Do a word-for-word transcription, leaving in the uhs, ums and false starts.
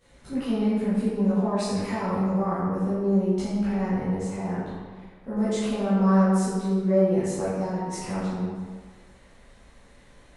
We came in from feeding the horse and cow in the barn with a mealy tin pan in his hand, from which came a mild, subdued radiance like that of his countenance.